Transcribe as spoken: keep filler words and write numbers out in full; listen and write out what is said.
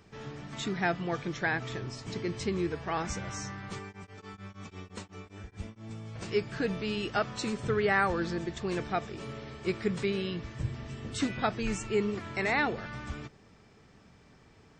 to have more contractions, to continue the process. It could be up to three hours in between a puppy. It could be two puppies in an hour.